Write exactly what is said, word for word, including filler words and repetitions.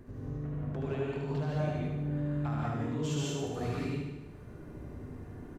Por el contrario, a menudo su